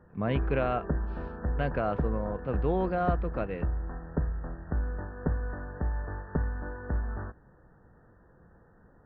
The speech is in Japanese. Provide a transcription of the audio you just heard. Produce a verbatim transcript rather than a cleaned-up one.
マイクラ、なんかその、多分動画とかで、